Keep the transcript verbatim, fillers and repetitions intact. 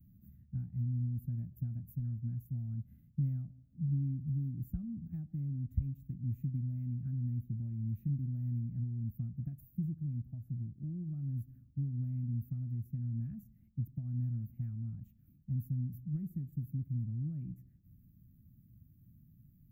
uh, and then also that uh, that centre of mass line. Now, the, the some out there will teach that you should be landing underneath your body and you shouldn't be landing at all in front, but that's physically impossible. All runners will land in front of their centre of mass. It's by a matter of how much. And some research that's looking at elite